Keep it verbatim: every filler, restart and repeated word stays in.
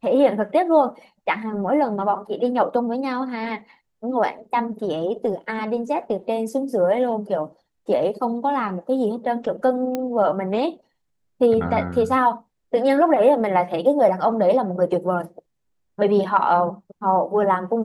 thể hiện thực tiết luôn. Chẳng hạn mỗi lần mà bọn chị đi nhậu chung với nhau ha, ngồi anh chăm chị ấy từ A đến Z, từ trên xuống dưới luôn, kiểu chị ấy không có làm một cái gì hết trơn, kiểu cưng vợ mình ấy. Thì tại- thì À, sao tự nhiên lúc đấy là mình lại thấy cái người đàn ông đấy là một người tuyệt vời, bởi vì họ họ vừa làm công